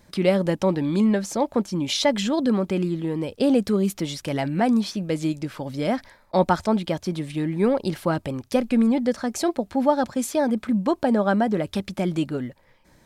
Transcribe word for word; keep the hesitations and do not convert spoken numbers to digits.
Funiculaire datant de mille neuf cents continue chaque jour de monter les Lyonnais et les touristes jusqu'à la magnifique basilique de Fourvière. En partant du quartier du Vieux-Lyon, il faut à peine quelques minutes de traction pour pouvoir apprécier un des plus beaux panoramas de la capitale des Gaules.